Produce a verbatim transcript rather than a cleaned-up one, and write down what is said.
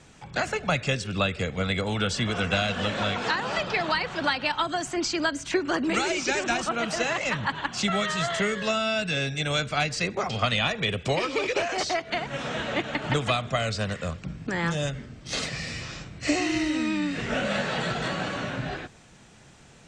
I think my kids would like it when they get older, see what their dad looked like. I don't think your wife would like it, although since she loves True Blood, maybe Right, that, that's what I'm saying. She watches True Blood, and, you know, if I'd say, well, honey, I made a porn, look at this. No vampires in it, though. Yeah. yeah.